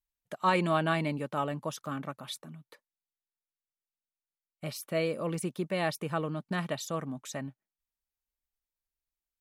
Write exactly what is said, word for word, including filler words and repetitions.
ainoa nainen, jota olen koskaan rakastanut. Estei olisi kipeästi halunnut nähdä sormuksen.